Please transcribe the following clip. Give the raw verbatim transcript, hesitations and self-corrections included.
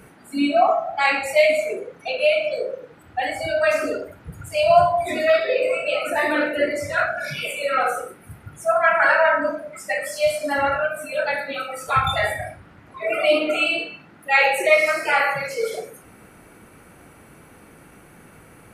zero, right side zero, again two, that is zero point two. Same of zero again, so I want to register zero also. So మనం అలా రెండు steps చేసిన తర్వాత zero continue stop చేస్తాం. ఇప్పుడు ఏంటి right side మనం calculate చేసాం.